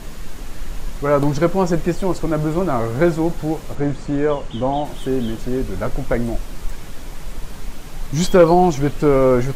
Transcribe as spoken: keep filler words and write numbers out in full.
Voilà, donc je réponds à cette question, est-ce qu'on a besoin d'un réseau pour réussir dans ces métiers de l'accompagnement? Juste avant, je vais te... Je vais